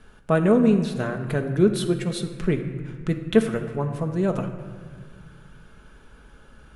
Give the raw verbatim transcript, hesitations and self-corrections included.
By no means, then, can goods which are supreme be different one from the other.